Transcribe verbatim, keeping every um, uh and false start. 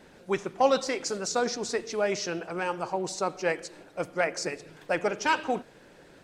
with the politics and the social situation around the whole subject of Brexit. They've got a chap called